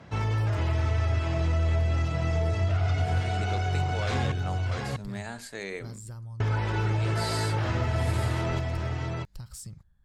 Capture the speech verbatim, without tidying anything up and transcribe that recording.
Ay, lo tengo ahí el nombre, se me hace... تقسیم